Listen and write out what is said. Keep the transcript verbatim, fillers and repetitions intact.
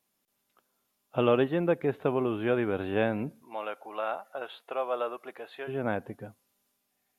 A l'origen d'aquesta evolució divergent molecular es troba la duplicació genètica.